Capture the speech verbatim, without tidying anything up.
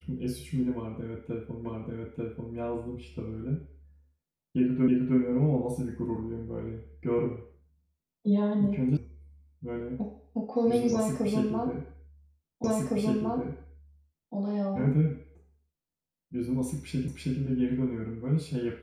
S üç mini vardı, evet telefonum vardı, evet telefonum yazdım işte böyle. Geri, dön geri dönüyorum ama nasıl bir gururluyum böyle, görme. Yani. İlk önce böyle o okulun en güzel basit bir kızından şekilde, güzel basit bir kızından şekilde, onay evet aldın. evet, yüzüm asık bir şekilde, bir şekilde geri dönüyorum böyle şey yap